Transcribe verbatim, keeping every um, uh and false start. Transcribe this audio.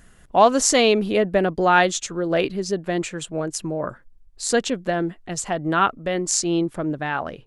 All the same, he had been obliged to relate his adventures once more, such of them as had not been seen from the valley.